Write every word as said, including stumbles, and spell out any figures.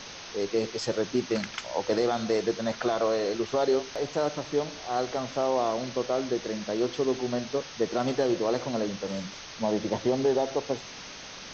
eh, que, que se repiten o que deban de, de tener claro el usuario. Esta adaptación ha alcanzado a un total de treinta y ocho documentos de trámites habituales con el ayuntamiento. Modificación de datos personales